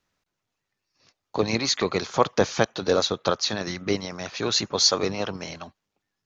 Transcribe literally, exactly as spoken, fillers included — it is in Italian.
Con il rischio che il forte effetto della sottrazione dei beni ai mafiosi possa venir meno.